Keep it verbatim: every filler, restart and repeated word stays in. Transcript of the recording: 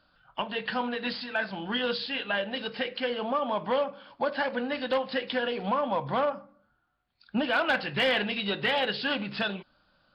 I'm just coming at this shit like some real shit. Like, nigga, take care of your mama, bro. What type of nigga don't take care of their mama, bro? Nigga, I'm not your dad. Nigga, your dad should be telling you.